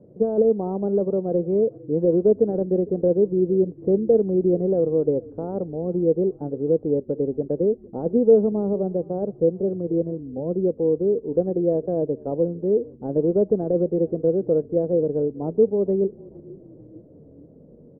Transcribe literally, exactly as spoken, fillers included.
அதிகாலை மாமல்லபுரம் அருகே இந்த விபத்து நடந்திருக்கின்றது. வீதியின் சென்டர் மீடியனில் அவர்களுடைய கார் மோதியதில் அந்த விபத்து ஏற்பட்டிருக்கின்றது. அதிவேகமாக வந்த கார் சென்டர் மீடியனில் மோதிய போது உடனடியாக அது கவிழ்ந்து அந்த விபத்து நடைபெற்றிருக்கின்றது. தொடர்ச்சியாக இவர்கள் மது போதையில்